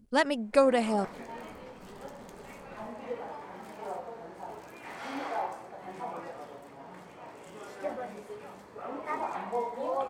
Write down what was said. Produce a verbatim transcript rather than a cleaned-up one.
Let me go to hell.